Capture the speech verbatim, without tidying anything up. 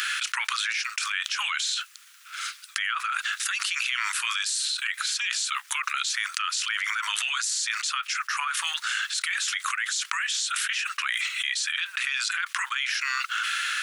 his proposition to their choice. The other, thanking him for this excess of goodness in thus leaving them a voice in such a trifle, scarcely could express sufficiently, he said, his approbation